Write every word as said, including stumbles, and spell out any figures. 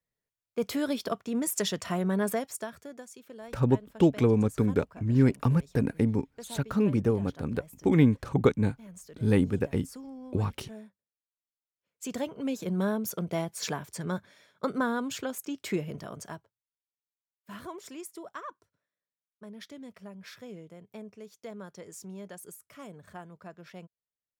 Der töricht optimistische Teil meiner selbst dachte, dass sie vielleicht ꯊꯕꯛ ꯇꯣꯛꯂꯕ ꯃꯇꯨꯡꯗ ꯃꯤꯑꯣꯏ ꯑꯃꯠꯇꯅ ꯑꯩꯕꯨ ꯁꯛꯈꯪꯕꯤꯗꯕ ꯃꯇꯝꯗ ꯄꯨꯛꯅꯤꯡ ꯊꯧꯒꯠꯅ ꯂꯩꯕꯗ ꯑꯩ ꯋꯥꯈꯤ꯫ Sie drängten mich in Moms und Dads Schlafzimmer und Mom schloss die Tür hinter uns ab. Warum schließt du ab? Meine Stimme klang schrill, denn endlich dämmerte es mir, dass es kein Chanukka-Geschenk